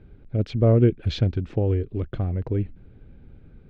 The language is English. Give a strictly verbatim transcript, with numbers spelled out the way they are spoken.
That's about it, assented Folliot laconically.